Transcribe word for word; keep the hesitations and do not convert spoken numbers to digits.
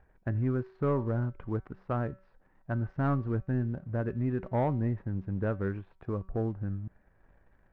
And he was so rapt with the sights and the sounds within that it needed all Nathan's endeavours to uphold him.